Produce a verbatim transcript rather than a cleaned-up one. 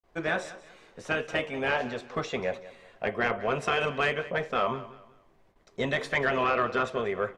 do this, instead of taking that and just pushing it, I grab one side of the blade with my thumb, index finger on the lateral adjustment lever,